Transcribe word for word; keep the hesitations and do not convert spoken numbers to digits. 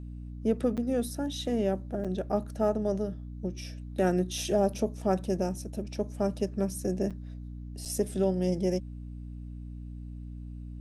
Yapabiliyorsan şey yap, bence aktarmalı uç. Yani ç- ya çok fark ederse, tabii çok fark etmezse de sefil olmaya gerek